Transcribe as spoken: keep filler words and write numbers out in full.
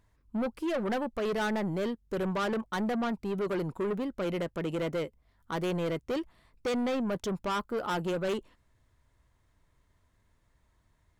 முக்கிய உணவுப் பயிரான நெல் பெரும்பாலும் அந்தமான் தீவுகளின் குழுவில் பயிரிடப்படுகிறது. அதே நேரத்தில் தென்னை மற்றும் பாக்கு ஆகியவை